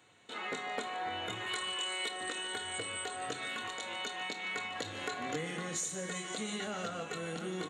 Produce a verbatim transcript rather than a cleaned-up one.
मेरे सर की आबरू